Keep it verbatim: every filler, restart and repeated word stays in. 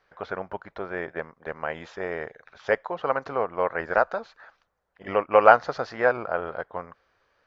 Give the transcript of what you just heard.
cocer un poquito de, de- de maíz eh, seco, solamente lo, lo rehidratas y lo, lo lanzas así al, al- a- con,